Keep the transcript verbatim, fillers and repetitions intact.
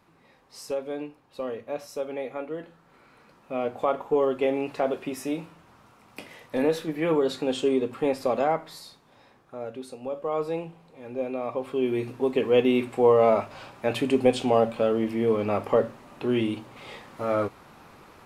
seven sorry S seventy-eight hundred uh, quad-core gaming tablet P C. In this review, we're just going to show you the pre-installed apps, uh, do some web browsing, and then uh, hopefully we, we'll get ready for uh, Antutu Benchmark uh, review in uh, part three. Uh,